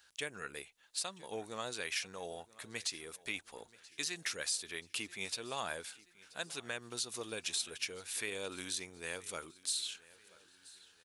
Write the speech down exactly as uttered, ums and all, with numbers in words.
Generally, some organization or committee of people is interested in keeping it alive, and the members of the legislature fear losing their votes.